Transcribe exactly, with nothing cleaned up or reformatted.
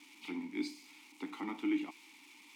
ist, der kann natürlich auch